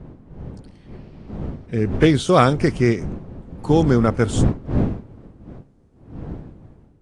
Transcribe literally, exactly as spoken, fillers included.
E penso anche che come una persona